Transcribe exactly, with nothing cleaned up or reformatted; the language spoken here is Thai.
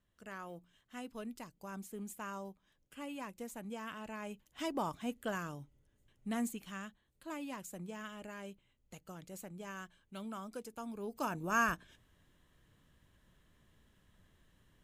เราให้พ้นจากความซึมเศร้าใครอยากจะสัญญาอะไรให้บอกให้กล่าวนั่นสิคะใครอยากสัญญาอะไรแต่ก่อนจะสัญญาน้องๆก็จะต้องรู้ก่อนว่า